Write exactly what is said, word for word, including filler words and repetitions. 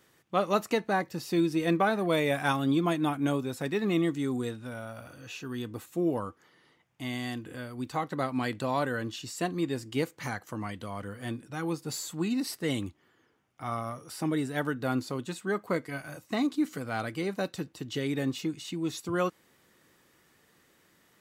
Well, let's get back to Susie. And by the way, uh, Alan, you might not know this. I did an interview with uh, Sharia before, and uh, we talked about my daughter, and she sent me this gift pack for my daughter, and that was the sweetest thing uh, somebody's ever done. So just real quick, uh, thank you for that. I gave that to, to Jada, and she, she was thrilled.